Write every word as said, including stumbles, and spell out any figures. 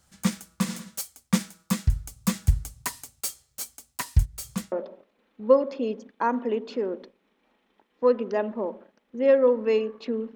Voltage amplitude. For example, zero V to